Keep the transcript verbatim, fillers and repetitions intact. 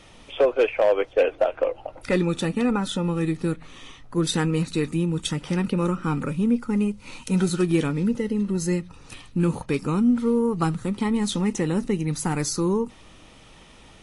صبح شما بخیر سرکار خانم. خیلی متشکرم از شما آقای دکتر گلشن مهرجردی. متشکرم که ما رو همراهی میکنید. این روز رو گرامی میداریم، روز نخبگان رو، و میخوایم کمی از شما اطلاعات بگیریم سر صبح.